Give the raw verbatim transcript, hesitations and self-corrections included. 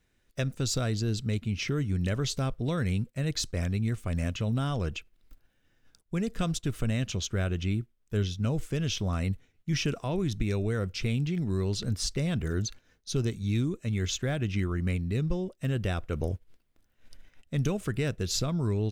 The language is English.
emphasizes making sure you never stop learning and expanding your financial knowledge. When it comes to financial strategy, there's no finish line. You should always be aware of changing rules and standards so that you and your strategy remain nimble and adaptable. And don't forget that some rules